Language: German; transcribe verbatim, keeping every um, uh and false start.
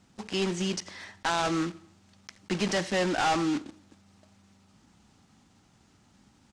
gehen sieht, ähm, beginnt der Film ähm,